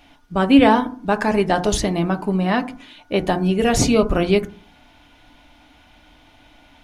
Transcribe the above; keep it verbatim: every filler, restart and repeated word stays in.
Badira bakarrik datozen emakumeak eta migrazio proiektu